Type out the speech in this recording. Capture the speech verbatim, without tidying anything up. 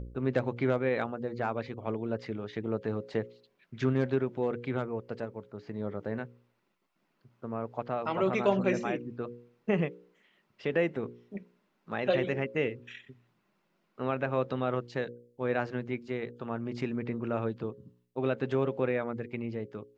তুমি দেখো কিভাবে আমাদের যে আবাসিক হলগুলা ছিল সেগুলোতে হচ্ছে জুনিয়রদের উপর কিভাবে অত্যাচার করতো সিনিয়ররা, তাই না? তোমার কথা আমরাও কথা কি না কম শুনলে খাইছি? মাইর দিত। সেটাই তো, মাইর তাই। খাইতে খাইতে তোমার দেখো, তোমার হচ্ছে ওই রাজনৈতিক যে তোমার মিছিল মিটিং গুলা হইতো, ওগুলাতে জোর করে আমাদেরকে নিয়ে যাইতো।